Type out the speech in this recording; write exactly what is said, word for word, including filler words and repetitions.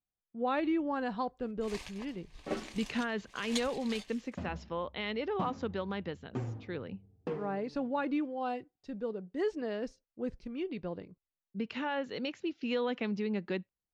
Why do you want to help them build a community? Because I know it will make them successful, and it'll also build my business, truly. Right. So why do you want to build a business with community building? Because it makes me feel like I'm doing a good